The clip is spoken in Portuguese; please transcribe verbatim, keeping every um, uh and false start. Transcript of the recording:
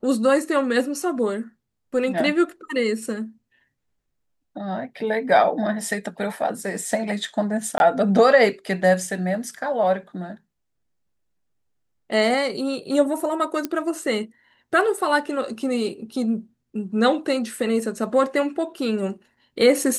Os dois têm o mesmo sabor, por Né? incrível que pareça. Ah, que legal, uma receita para eu fazer sem leite condensado. Adorei, porque deve ser menos calórico, né? É, e, e eu vou falar uma coisa pra você. Pra não falar que, não- que, que não tem diferença de sabor, tem um pouquinho. Esse